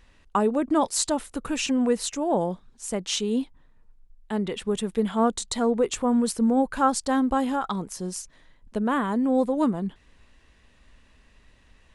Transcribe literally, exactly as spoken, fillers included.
"I would not stuff the cushion with straw," said she, and it would have been hard to tell which one was the more cast down by her answers, the man or the woman.